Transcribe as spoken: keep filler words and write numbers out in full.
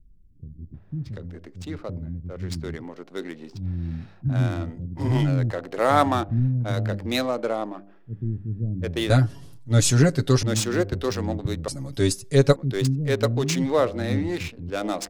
как детектив, одна и та же история может выглядеть э, как драма, э, как мелодрама. Это и да. Но сюжеты тоже, но сюжеты тоже могут быть по-разному. То есть это, то есть это очень важная вещь для нас.